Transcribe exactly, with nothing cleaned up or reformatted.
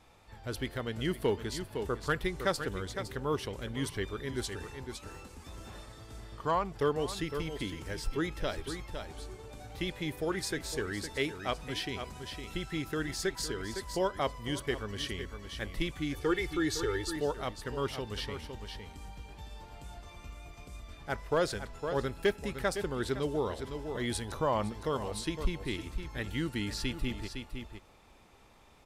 has become a new focus for printing customers in commercial and newspaper industry. Kron Thermal C T P has three types: T P forty-six series eight up machine, T P thirty-six series four up newspaper machine, and T P thirty-three series four up commercial machine. At present, more than fifty customers in the world are using Kron Thermal C T P and U V C T P.